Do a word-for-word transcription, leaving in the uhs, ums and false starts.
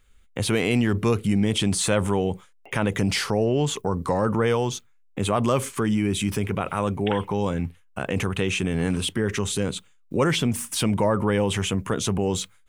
And so in your book, you mentioned several kind of controls or guardrails. And so I'd love for you, as you think about allegorical and uh, interpretation and in the spiritual sense, what are some some guardrails or some principles